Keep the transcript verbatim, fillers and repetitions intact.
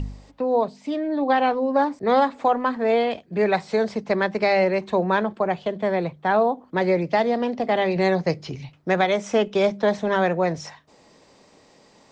tuvo sin lugar a dudas nuevas formas de violación sistemática de derechos humanos por agentes del Estado, mayoritariamente Carabineros de Chile. Me parece que esto es una vergüenza.